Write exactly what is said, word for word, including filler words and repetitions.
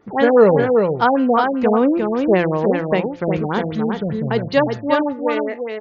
Cheryl, Cheryl, I'm not I'm going, going, Cheryl, thanks very much. I just want to wear